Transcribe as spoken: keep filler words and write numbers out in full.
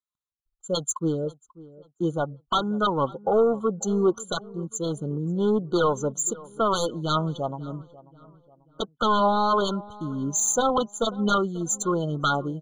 FedSqueers is a bundle of overdue acceptances and renewed bills of six or eight young gentlemen. But they're all M Ps, so it's of no use to anybody.